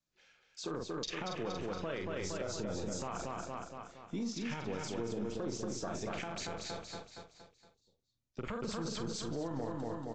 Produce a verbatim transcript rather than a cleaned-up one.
sort of, sort of tablet of clay with specimens inside. These tablets were then placed inside the capsule. The purpose was to explore more, more, more.